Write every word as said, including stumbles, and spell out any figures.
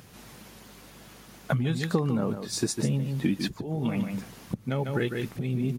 A musical note sustained to its full length, with no break between each